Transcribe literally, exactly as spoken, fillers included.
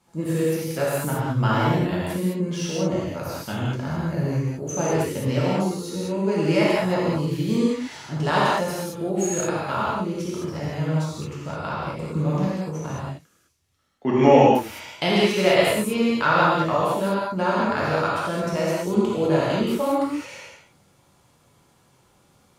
fühlt sich das nach meinem Empfinden schon etwas fremd an. Herr Kofall ist Ernährungssoziologe, lehrt an der Uni Wien und leitet das Büro für Agrarpolitik und Ernährungskultur A G. Guten Morgen, Herr Kofall. Guten Morgen. Endlich wieder essen gehen, aber mit Auflagen, also Abstand, Test und oder Impfung.